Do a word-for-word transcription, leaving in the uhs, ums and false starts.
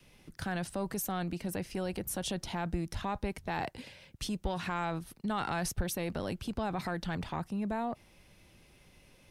kind of focus on, because I feel like it's such a taboo topic that people have, not us per se, but like people have a hard time talking about.